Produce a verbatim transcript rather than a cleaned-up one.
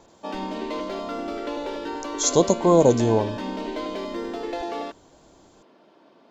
Что такое радион?